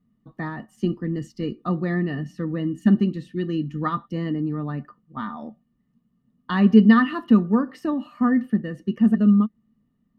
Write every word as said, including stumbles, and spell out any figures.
that synchronistic awareness, or when something just really dropped in and you were like, wow, I did not have to work so hard for this because of the